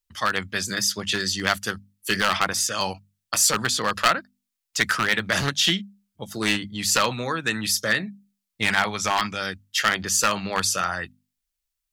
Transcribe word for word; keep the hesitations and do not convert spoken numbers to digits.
part of business, which is you have to figure out how to sell a service or a product to create a balance sheet. Hopefully you sell more than you spend. And I was on the trying to sell more side.